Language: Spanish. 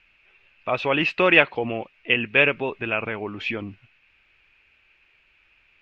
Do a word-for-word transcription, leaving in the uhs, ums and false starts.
Pasó a la historia como "el verbo de la revolución".